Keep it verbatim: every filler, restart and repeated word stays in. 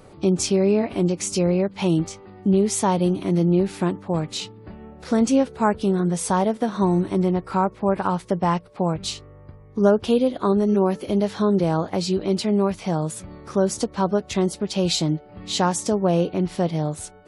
interior and exterior paint, new siding and a new front porch. Plenty of parking on the side of the home and in a carport off the back porch. Located on the north end of Homedale as you enter North Hills, close to public transportation, Shasta Way and Foothills.